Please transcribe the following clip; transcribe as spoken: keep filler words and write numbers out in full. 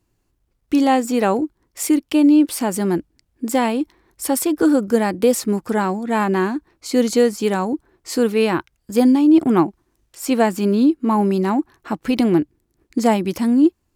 पिलाजीराव शिर्केनि फिसाजोमोन, जाय सासे गोहोगोरा देशमुख राव राणा सूर्यजीराव सुर्वेआ जेननायनि उनाव शिवाजीनि मावमिनाव हाबफैदोंमोन, जाय बिथांनि